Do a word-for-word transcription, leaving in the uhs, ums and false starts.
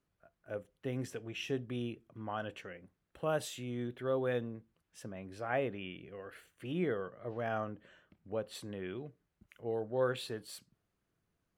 of things that we should be monitoring. Plus, you throw in some anxiety or fear around what's new, or worse, it's